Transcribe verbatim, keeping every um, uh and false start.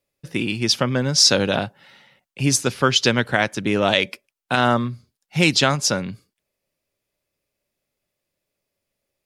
He's from Minnesota. He's the first Democrat to be like, um, hey, Johnson.